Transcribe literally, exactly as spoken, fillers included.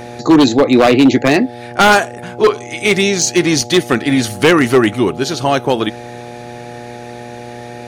As good as what you ate in Japan? Uh, look, it is. It is different. It is very, very good. This is high quality.